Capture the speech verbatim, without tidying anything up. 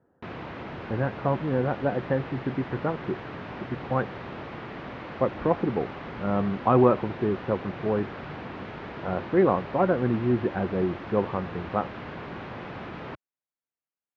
And that you know that, that attention should be productive, should be quite quite profitable. Um, I work obviously as self-employed uh, freelance, but I don't really use it as a job hunting platform.